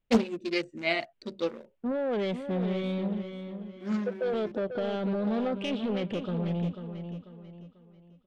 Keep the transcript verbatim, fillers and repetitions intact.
人気ですね、トトロ。そうですね。うトトロとか、もののけ姫とかもね。